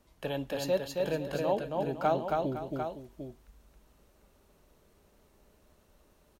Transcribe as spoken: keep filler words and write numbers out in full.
trenta-set trenta-nou vocal u.